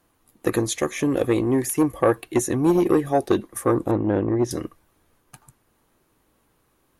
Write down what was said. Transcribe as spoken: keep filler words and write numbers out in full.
The construction of a new theme park is immediately halted for an unknown reason.